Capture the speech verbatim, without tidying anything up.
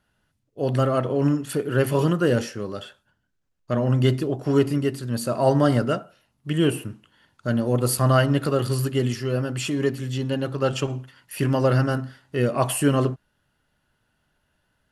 Onlar ar- onun fe- refahını da yaşıyorlar. Hani onun getir o kuvvetin getirdiği mesela Almanya'da biliyorsun. Hani orada sanayi ne kadar hızlı gelişiyor. Hemen bir şey üretileceğinde ne kadar çabuk firmalar hemen e, aksiyon alıp